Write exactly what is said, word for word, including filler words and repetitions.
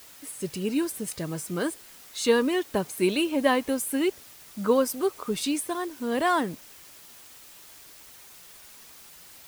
Stereo systems منٛز شٲمل تفصیلی ہدایتو سۭتۍ گوس بہٕ خوشی سان حٲران۔